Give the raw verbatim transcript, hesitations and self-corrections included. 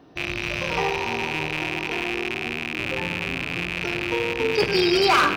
这第一啊。